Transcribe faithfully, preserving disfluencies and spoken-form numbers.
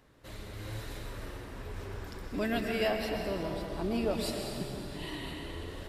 Buenos días a todos, amigos.